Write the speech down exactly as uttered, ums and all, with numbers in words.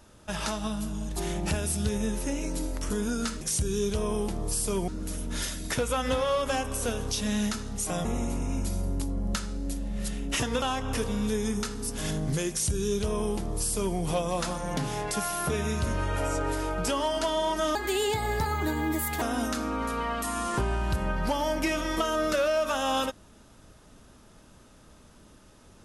My heart has living proof, makes it oh so, cause I know that's a chance I made, and that I couldn't lose, makes it oh so hard to face. Don't wanna be alone in this time, won't give my love out.